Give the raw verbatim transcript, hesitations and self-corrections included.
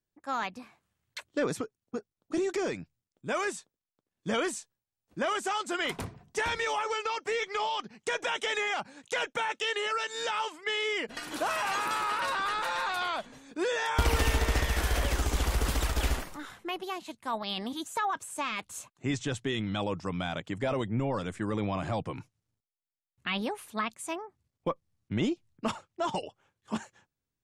Good. Lewis, wh wh where are you going? Lewis? Lewis? Lewis, answer me! Damn you, I will not be ignored! Get back in here! Get back in here and love me! Ah! Lewis! Uh, maybe I should go in. He's so upset. He's just being melodramatic. You've got to ignore it if you really want to help him. Are you flexing? What, me? No, no.